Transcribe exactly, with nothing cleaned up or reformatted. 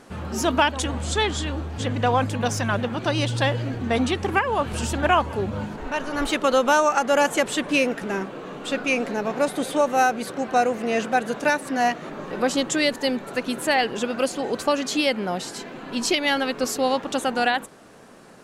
Zobaczył, przeżył, żeby dołączył do synodu, bo to jeszcze będzie trwało w przyszłym roku. Bardzo nam się podobało, adoracja przepiękna, przepiękna, po prostu słowa biskupa również bardzo trafne. Właśnie czuję w tym taki cel, żeby po prostu utworzyć jedność. I dzisiaj miałam nawet to słowo podczas adoracji.